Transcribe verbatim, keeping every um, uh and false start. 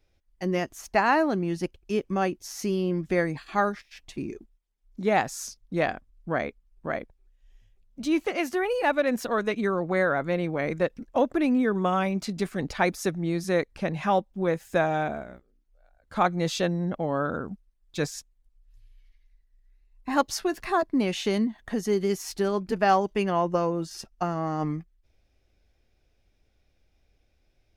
And that style of music, it might seem very harsh to you. Yes. Yeah. Right. Right. Do you th- is there any evidence, or that you're aware of anyway, that opening your mind to different types of music can help with uh, cognition, or just helps with cognition, because it is still developing all those um,